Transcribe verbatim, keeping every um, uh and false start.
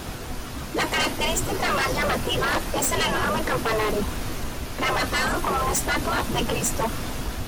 La característica más llamativa es el enorme campanario, rematado con una estatua de Cristo.